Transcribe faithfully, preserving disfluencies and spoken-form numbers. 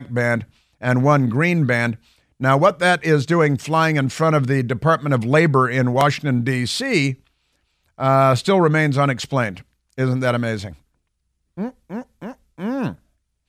band and one green band. Now, what that is doing, flying in front of the Department of Labor in Washington, D C, uh, still remains unexplained. Isn't that amazing? Mm, mm, mm, mm.